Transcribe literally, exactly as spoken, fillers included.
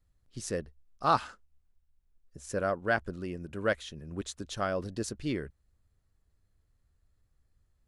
He said, "Ah!" and set out rapidly in the direction in which the child had disappeared.